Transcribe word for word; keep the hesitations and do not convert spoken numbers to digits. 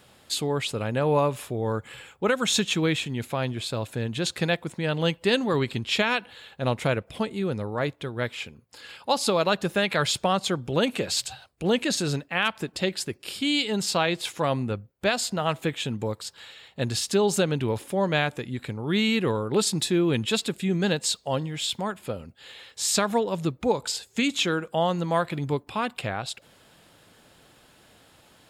source that I know of for whatever situation you find yourself in. Just connect with me on LinkedIn where we can chat, and I'll try to point you in the right direction. Also, I'd like to thank our sponsor, Blinkist. Blinkist is an app that takes the key insights from the best nonfiction books and distills them into a format that you can read or listen to in just a few minutes on your smartphone. Several of the books featured on the Marketing Book Podcast